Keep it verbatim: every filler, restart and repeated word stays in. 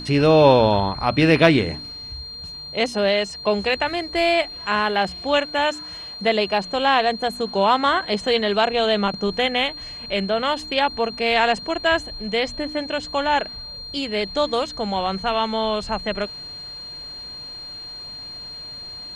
Ha sido a pie de calle. Eso es, concretamente a las puertas de la Ikastola Arantzazuko Ama. Estoy en el barrio de Martutene, en Donostia, porque a las puertas de este centro escolar y de todos, como avanzábamos hace aproximadamente